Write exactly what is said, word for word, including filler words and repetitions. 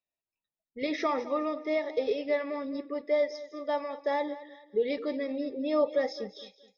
L'échange volontaire est également une hypothèse fondamentale de l'économie néoclassique.